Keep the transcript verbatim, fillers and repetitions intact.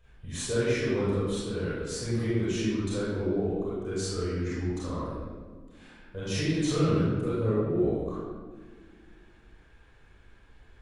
Eustacia went upstairs, thinking that she would take a walk at this her usual time, and she determined that her walk